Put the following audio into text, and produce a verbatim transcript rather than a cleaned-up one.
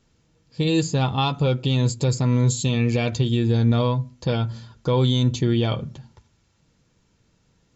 He is up against something that is not going to yield.